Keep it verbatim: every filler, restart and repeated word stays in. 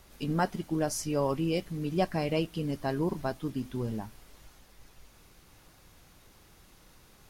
immatrikulazio horiek milaka eraikin eta lur batu dituela.